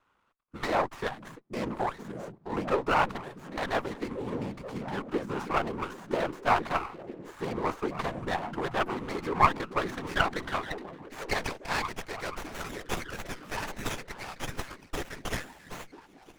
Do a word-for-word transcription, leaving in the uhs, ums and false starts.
mail checks, invoices, legal documents, and everything you need to keep your business running with Stamps dot com. Seamlessly connect with every major marketplace and shopping cart. Schedule package pickups and see your cheapest and fastest shipping options from different carriers.